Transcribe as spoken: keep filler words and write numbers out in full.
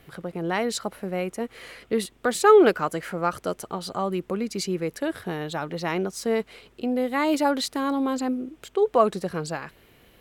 gebrek aan leiderschap verweten. Dus persoonlijk had ik verwacht dat als al die politici weer terug uh, zouden zijn, dat ze in de rij zouden staan om aan zijn stoelpoten te gaan zagen.